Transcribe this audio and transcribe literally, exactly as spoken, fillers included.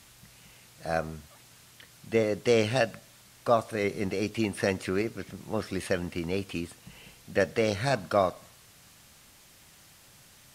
Um, they, they had got, a, in the eighteenth century, it was mostly seventeen eighties, that they had got